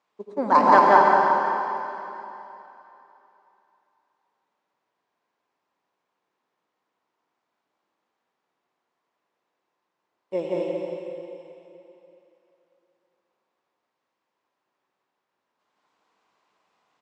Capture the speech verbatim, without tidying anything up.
不瞒的。对。